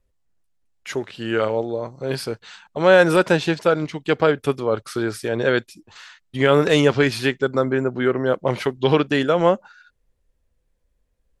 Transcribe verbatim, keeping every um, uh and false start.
Çok iyi ya valla. Neyse. Ama yani zaten şeftalinin çok yapay bir tadı var kısacası. Yani evet, dünyanın en yapay içeceklerinden birinde bu yorumu yapmam çok doğru değil ama